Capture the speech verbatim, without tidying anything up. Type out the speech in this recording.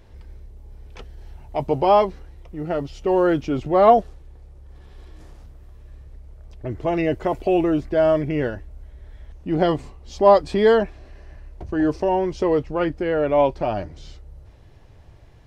Up above, you have storage as well. And plenty of cup holders down here. You have slots here for your phone, so it's right there at all times.